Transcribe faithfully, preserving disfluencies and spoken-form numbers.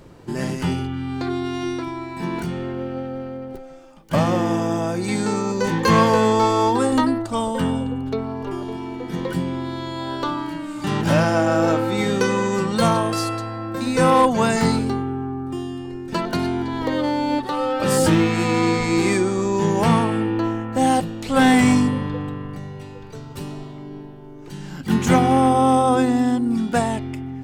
Are you growing cold? Have you lost your way? I see you on that plane, drawing back